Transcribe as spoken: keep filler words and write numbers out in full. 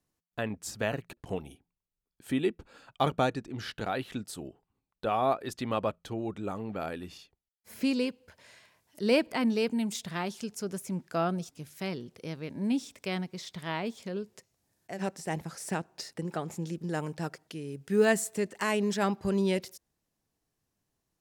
Ein Zwergpony. Philipp arbeitet im Streichelzoo. Da ist ihm aber todlangweilig. Philipp lebt ein Leben im Streichelzoo, das ihm gar nicht gefällt. Er wird nicht gerne gestreichelt. Er hat es einfach satt, den ganzen lieben langen Tag gebürstet, einschamponiert.